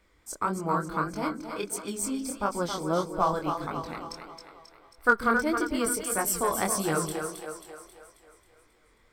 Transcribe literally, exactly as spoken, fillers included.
On more content, it's easy to publish low-quality content. For content to be a successful S E O